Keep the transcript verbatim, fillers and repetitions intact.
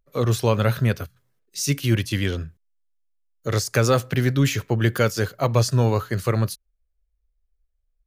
Руслан Рахметов, Security Vision. Рассказав в предыдущих публикациях об основах информационной